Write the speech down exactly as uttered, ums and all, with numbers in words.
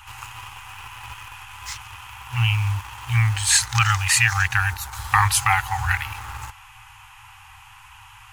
I mean, you can just literally see it right there. It's bounced back already.